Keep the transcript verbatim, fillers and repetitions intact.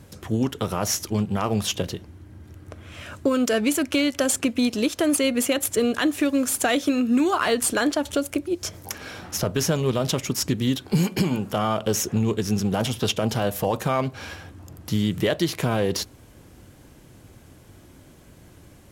Brut-, Rast- und Nahrungsstätte. Und äh, wieso gilt das Gebiet Lichternsee bis jetzt in Anführungszeichen nur als Landschaftsschutzgebiet? Es war bisher nur Landschaftsschutzgebiet, da es nur in diesem Landschaftsbestandteil vorkam. Die Wertigkeit